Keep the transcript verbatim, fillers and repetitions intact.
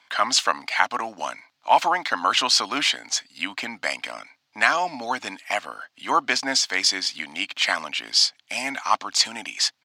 comes from Capital One, offering commercial solutions you can bank on. Now more than ever, your business faces unique challenges and opportunities.